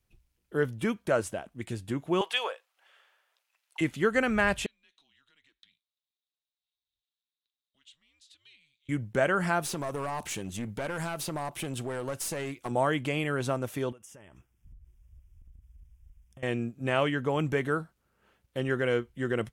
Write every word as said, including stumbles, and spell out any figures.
or if Duke does that, because Duke will do it, if you're going to match it, nickel, you're going to get beat. Which means to me, you'd better have some other options. You'd better have some options where, let's say, Amari Gaynor is on the field at Sam. And now you're going bigger, and you're going to you're going to